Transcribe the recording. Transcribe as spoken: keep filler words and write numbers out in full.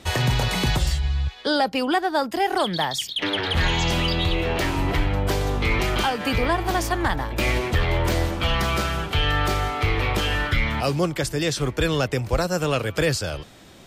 La piulada del Tres Rondes. El titular de la setmana. El món casteller sorprèn la temporada de la represa.